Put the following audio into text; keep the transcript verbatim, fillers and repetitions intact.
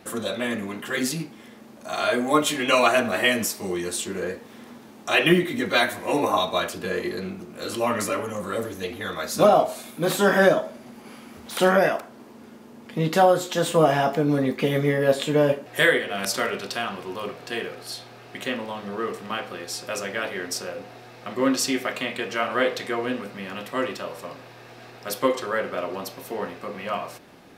For that man who went crazy, I want you to know I had my hands full yesterday. I knew you could get back from Omaha by today, and as long as I went over everything here myself. Well, Mister Hale, Mister Hale, can you tell us just what happened when you came here yesterday? Harry and I started to town with a load of potatoes. We came along the road from my place as I got here and said, I'm going to see if I can't get John Wright to go in with me on a party telephone. I spoke to Wright about it once before and he put me off.